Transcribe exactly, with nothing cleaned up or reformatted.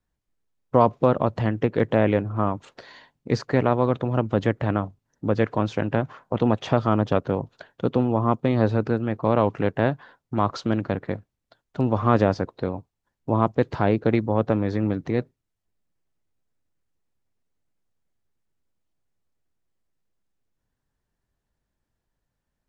Proper authentic Italian, हाँ। इसके अलावा अगर तुम्हारा बजट है ना, बजट कॉन्स्टेंट है और तुम अच्छा खाना चाहते हो, तो तुम वहाँ पे हजरतगंज में एक और आउटलेट है, मार्क्समैन करके, तुम वहाँ जा सकते हो। वहाँ पे थाई कड़ी बहुत अमेजिंग मिलती है।